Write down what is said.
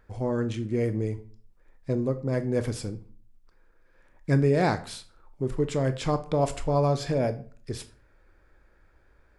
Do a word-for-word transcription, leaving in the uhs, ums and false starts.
horns you gave me, and look magnificent. And the axe with which I chopped off Twala's head is